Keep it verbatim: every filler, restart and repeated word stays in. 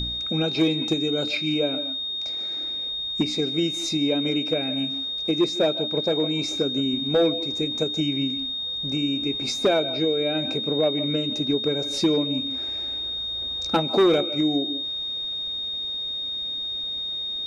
un agente della C I A, i servizi americani, ed è stato protagonista di molti tentativi di depistaggio e anche probabilmente di operazioni ancora più